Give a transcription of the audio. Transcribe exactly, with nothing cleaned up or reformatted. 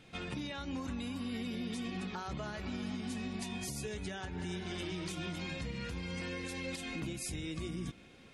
yang murni, abadi, sejati. Di sini